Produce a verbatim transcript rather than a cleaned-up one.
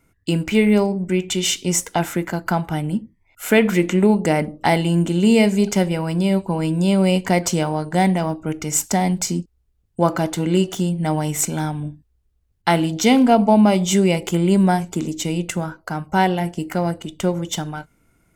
Imperial British East Africa Company, Frederick Lugard aliingilia vita vya wenyewe kwa wenyewe kati ya Waganda wa Protestanti, Wakatoliki na Waislamu. Alijenga boma juu ya kilima kilichoitwa Kampala kikawa kitovu cha